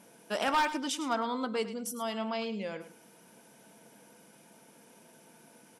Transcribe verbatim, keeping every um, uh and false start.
Ev arkadaşım var, onunla badminton oynamaya iniyorum.